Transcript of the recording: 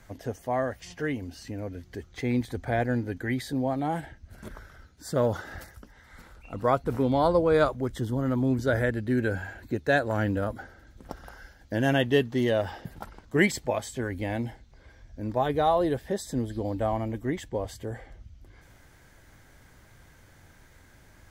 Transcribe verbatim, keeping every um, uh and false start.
to far extremes, you know, to, to change the pattern of the grease and whatnot. So I brought the boom all the way up, which is one of the moves I had to do to get that lined up. And then I did the uh, grease buster again, and by golly, the piston was going down on the grease buster.